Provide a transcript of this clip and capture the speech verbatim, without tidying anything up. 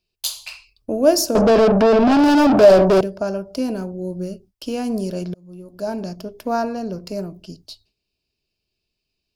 Uweso obedo dul ma neno ber bedo pa lutino awobe ki anyira i lobo Uganda tutwal lutino kic.